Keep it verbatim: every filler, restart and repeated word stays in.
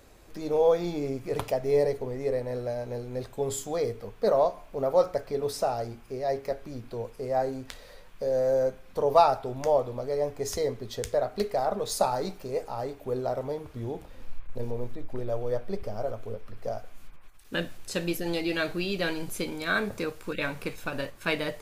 tutti noi ricadere, come dire, nel, nel, nel consueto, però una volta che lo sai e hai capito e hai eh, trovato un modo magari anche semplice per applicarlo, sai che hai quell'arma in più, nel momento in cui la vuoi applicare, la puoi applicare. C'è bisogno di una guida, un insegnante, oppure anche il fai da,